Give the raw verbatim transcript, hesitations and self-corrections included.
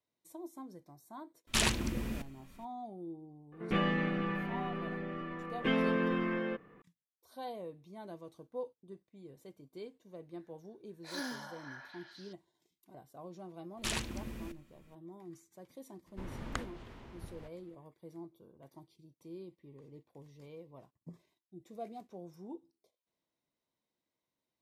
Sens, hein, vous êtes enceinte, vous avez un enfant ou vous avez un enfant, voilà. En tout cas, vous êtes très bien dans votre peau depuis cet été, tout va bien pour vous et vous êtes zen, tranquille. Voilà, ça rejoint vraiment les cartes, hein, donc il y a vraiment une sacrée synchronicité. Hein. Le soleil représente la tranquillité et puis le, les projets, voilà. Donc tout va bien pour vous.